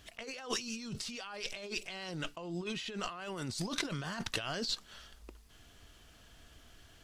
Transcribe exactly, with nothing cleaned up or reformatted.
A L E U T I A N, Aleutian Islands. Look at a map, guys.